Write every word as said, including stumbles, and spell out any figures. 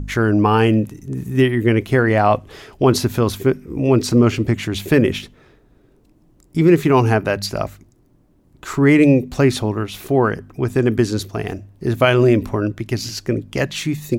in mind that you're going to carry out once the film's fi- once the motion picture is finished. Even if you don't have that stuff, creating placeholders for it within a business plan is vitally important because it's going to get you thinking